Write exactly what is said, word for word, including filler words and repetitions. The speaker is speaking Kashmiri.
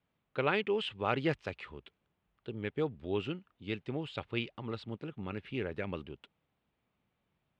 کلاینٹ اوس واریاہ ژکھِ ہوٚت تہٕ مےٚ پیوٚو بوزُن ییٚلہ تمو صفٲیی عملس متعلق منفی ردعمل دیُت۔